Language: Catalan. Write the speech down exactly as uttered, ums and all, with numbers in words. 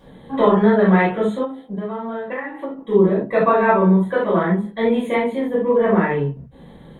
Torna de Microsoft davant la gran factura que pagàvem els catalans en llicències de programari.